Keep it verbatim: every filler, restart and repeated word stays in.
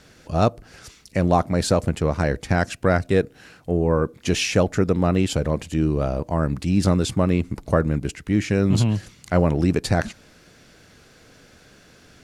up and lock myself into a higher tax bracket, or just shelter the money so I don't have to do uh, R M Ds on this money, required minimum distributions. Mm-hmm. I want to leave it tax